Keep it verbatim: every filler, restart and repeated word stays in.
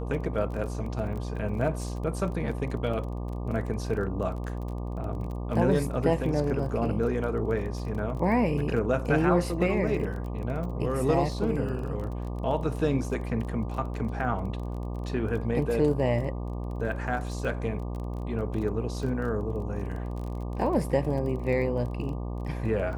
think about that sometimes, and that's that's something I think about when I consider luck. Um, a that million other things could have lucky. gone a million other ways, you know? Right. I could have left the and house a little later, you know? Or exactly. a little sooner, or all the things that can comp- compound to have made that, that that half second, you know, be a little sooner or a little later. I was definitely very lucky. Yeah.